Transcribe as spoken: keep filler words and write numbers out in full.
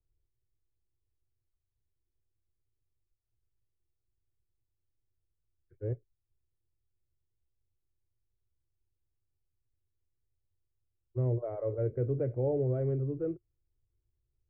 Ok. No, claro, que, que tú te cómodo, ahí mientras tú te